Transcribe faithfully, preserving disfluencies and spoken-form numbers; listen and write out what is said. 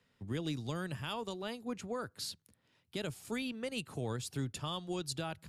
Really learn how the language works. Get a free mini course through tom woods dot com.